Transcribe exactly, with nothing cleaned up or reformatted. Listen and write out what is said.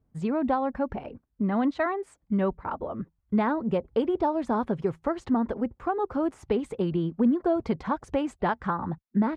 Zero dollar copay. No insurance? No problem. Now get eighty dollars off of your first month with promo code space eighty when you go to Talkspace dot com. Match